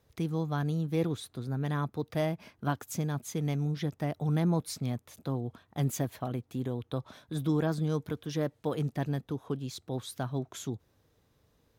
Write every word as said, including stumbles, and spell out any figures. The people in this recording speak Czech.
aktivovaný virus. To znamená, po té vakcinaci nemůžete onemocnět tou encefalitidou. To zdůrazňuji, protože po internetu chodí spousta hoaxů.